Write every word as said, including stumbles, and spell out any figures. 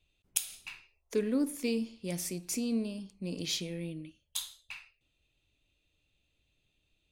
Thuluthi ya sitini ni ishirini.